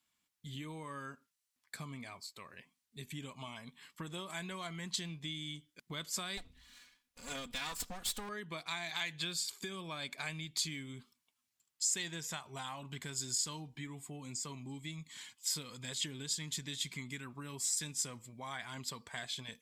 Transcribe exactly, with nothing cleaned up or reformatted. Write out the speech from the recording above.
your coming out story, if you don't mind. For though I know I mentioned the website, uh, the Outsmart story, but I, I just feel like I need to say this out loud because it's so beautiful and so moving. So that you're listening to this, you can get a real sense of why I'm so passionate